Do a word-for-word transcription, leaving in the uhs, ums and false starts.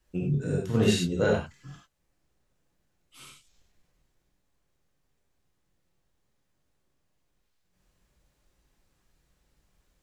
어, 분이십니다.